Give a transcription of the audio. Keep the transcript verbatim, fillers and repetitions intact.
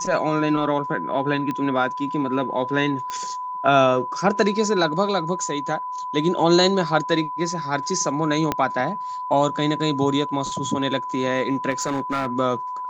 से ऑनलाइन और ऑफलाइन की तुमने बात की कि मतलब ऑफलाइन हर तरीके से लगभग लगभग सही था, लेकिन ऑनलाइन में हर तरीके से हर चीज संभव नहीं हो पाता है और कहीं ना कहीं बोरियत महसूस होने लगती है, इंटरेक्शन उतना